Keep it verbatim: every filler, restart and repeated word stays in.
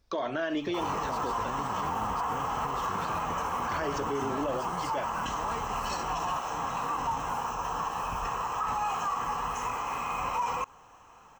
ก่อนหน้านี้ก็ยังเห็นทำตัวแบบนี้ใครจะไปรู้เราว่าคิดแบบ